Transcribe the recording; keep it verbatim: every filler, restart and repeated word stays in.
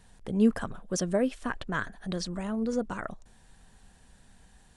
The newcomer was a very fat man and as round as a barrel.